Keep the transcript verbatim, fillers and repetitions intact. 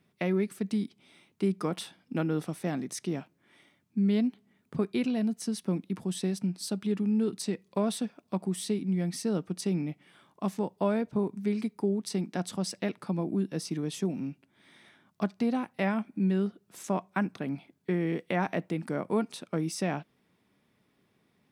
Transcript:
er jo ikke fordi, det er godt, når noget forfærdeligt sker. Men på et eller andet tidspunkt i processen, så bliver du nødt til også at kunne se nuanceret på tingene, og få øje på, hvilke gode ting, der trods alt kommer ud af situationen. Og det der er med forandring, øh, er, at den gør ondt, og især